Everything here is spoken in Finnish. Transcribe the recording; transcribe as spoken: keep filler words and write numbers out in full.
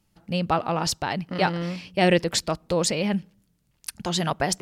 niin paljon alaspäin. Mm-hmm. Ja, ja yritykset tottuu siihen tosi nopeasti.